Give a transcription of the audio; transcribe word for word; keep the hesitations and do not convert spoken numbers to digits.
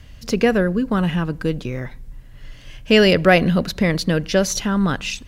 Together, we want to have a good year. Haley at Brighton hopes parents know just how much